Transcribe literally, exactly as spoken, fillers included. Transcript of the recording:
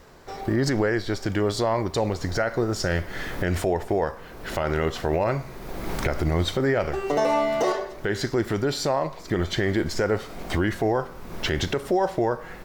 The easy way is just to do a song that's almost exactly the same in four four. You find the notes for one, got the notes for the other. Basically for this song, it's going to change it instead of three four, change it to four four,